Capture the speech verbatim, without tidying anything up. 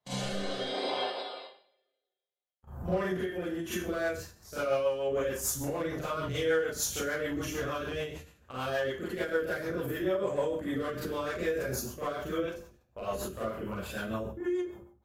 Morning, people in YouTube land. So it's morning time here. It's Jeremy Bush behind me. I put together a technical video. Hope you're going to like it and subscribe to it. Well, subscribe to my channel.